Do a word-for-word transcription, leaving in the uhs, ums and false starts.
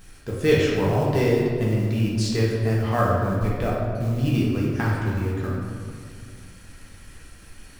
The fish were all dead and indeed stiff and hard when picked up immediately after the occurrence.